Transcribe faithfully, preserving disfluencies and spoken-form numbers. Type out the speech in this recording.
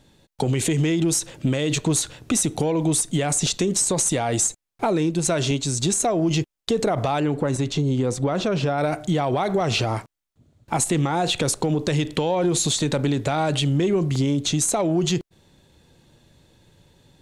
como enfermeiros, médicos, psicólogos e assistentes sociais, além dos agentes de saúde que trabalham com as etnias Guajajara e Auaguajá. As temáticas como território, sustentabilidade, meio ambiente e saúde